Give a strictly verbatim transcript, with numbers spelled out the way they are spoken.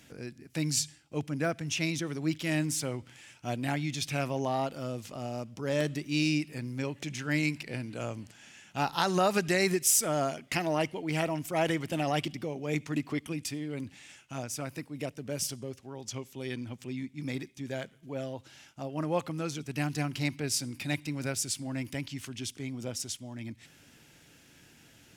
Uh, things opened up and changed over the weekend, so uh, now you just have a lot of uh, bread to eat and milk to drink. And um, uh, I love a day that's uh, kind of like what we had on Friday, but then I like it to go away pretty quickly too. And uh, so I think we got the best of both worlds, hopefully, and hopefully you, you made it through that well. I uh, want to welcome those at the downtown campus and connecting with us this morning. Thank you for just being with us this morning. And